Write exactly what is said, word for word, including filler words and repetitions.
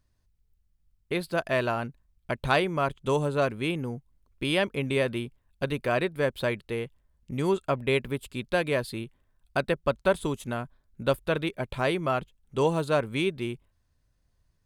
ਇਸ ਦਾ ਐਲਾਨ ਅਠਾਈ ਮਾਰਚ ਦੋ ਹਜ਼ਾਰ ਵੀਹ ਨੂੰ ਪੀਐੱਮ ਇੰਡੀਆ ਦੀ ਅਧਿਕਾਰਿਤ ਵੈਬਸਾਈਟ ਤੇ ਨਿਊਜ਼ ਅਪਡੇਟ ਵਿੱਚ ਕੀਤਾ ਗਿਆ ਸੀ ਅਤੇ ਪੱਤਰ ਸੂਚਨਾ ਦਫ਼ਤਰ ਦੀ ਅਠਾਈ ਮਾਰਚ ਦੋ ਹਜ਼ਾਰ ਵੀਹ ਦੀ